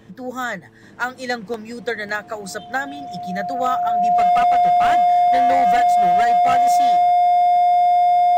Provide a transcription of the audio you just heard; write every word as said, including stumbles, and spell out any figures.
Tuhan, ang ilang commuter na nakausap namin ikinatuwa ang di pagpapatupad ng no vax no ride policy.